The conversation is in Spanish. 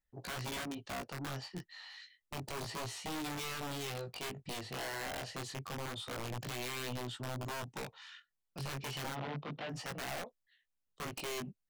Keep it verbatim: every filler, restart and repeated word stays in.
casi la mitad o más. Entonces sí me da miedo que empiece a hacerse como solo entre ellos, un grupo, o sea, que sea un grupo tan cerrado, porque